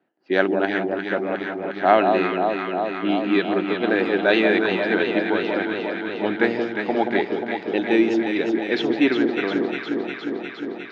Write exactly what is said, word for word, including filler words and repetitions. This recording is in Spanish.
Si hay alguna gente responsable y, y de pronto que le des detalle de cómo se ve el tipo de cosas. Montes es como que él te dice, mira, eso sirve, pero no.